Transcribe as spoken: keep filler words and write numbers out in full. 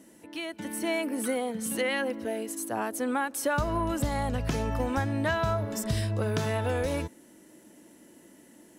Get the tingles in a silly place. It starts in my toes and I crinkle my nose wherever it